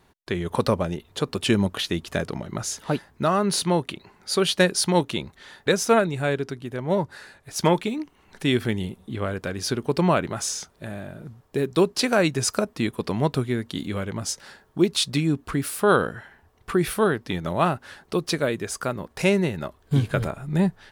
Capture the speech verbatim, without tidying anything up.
という言葉にちょっと注目していきたいと思います。はい、Non-smoking、そして smoking。レストランに入るときでも smoking っていうふうに言われたりすることもあります。えー、で、どっちがいいですかっていうことも時々言われます。Which do you prefer?prefer っていうのはどっちがいいですかの丁寧な言い方ね。